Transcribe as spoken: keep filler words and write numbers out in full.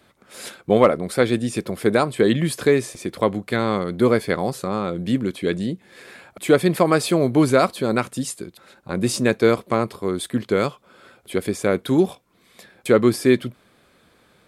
Bon voilà, donc ça j'ai dit c'est ton fait d'armes, tu as illustré ces, ces trois bouquins de référence, hein, Bible tu as dit. Tu as fait une formation aux Beaux-Arts, tu es un artiste, un dessinateur, peintre, sculpteur. Tu as fait ça à Tours. Tu as bossé tout...